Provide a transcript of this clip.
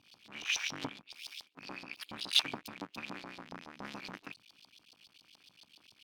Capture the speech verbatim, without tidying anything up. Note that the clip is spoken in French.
L'exposition était le